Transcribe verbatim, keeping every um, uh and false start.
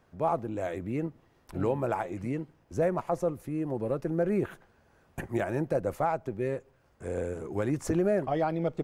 بعض اللاعبين اللي هم العائدين زي ما حصل في مباراه المريخ. يعني انت دفعت ب وليد سليمان اه يعني ما